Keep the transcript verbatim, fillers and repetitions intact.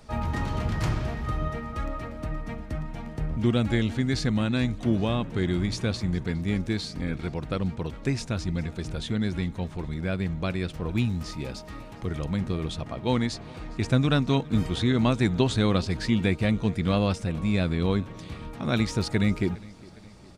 Durante el fin de semana en Cuba, periodistas independientes eh, reportaron protestas y manifestaciones de inconformidad en varias provincias por el aumento de los apagones, que están durando inclusive más de doce horas, Exilda, y que han continuado hasta el día de hoy. Analistas creen que